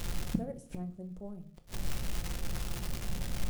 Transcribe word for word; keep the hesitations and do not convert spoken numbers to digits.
Third Franklin Point.